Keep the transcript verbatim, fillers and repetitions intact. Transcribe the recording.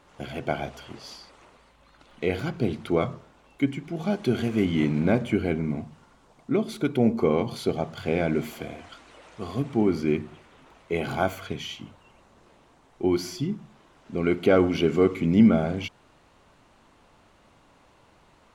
réparatrice. Et rappelle-toi que tu pourras te réveiller naturellement lorsque ton corps sera prêt à le faire, reposé et rafraîchi. Aussi, dans le cas où j'évoque une image,